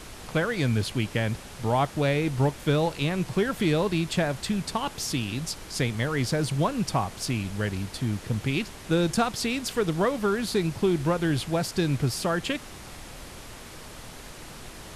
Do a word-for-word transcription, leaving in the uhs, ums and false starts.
Clarion this weekend. Brockway, Brookville, and Clearfield each have two top seeds. Saint Mary's has one top seed ready to compete. The top seeds for the Rovers include brothers Weston Pisarcik,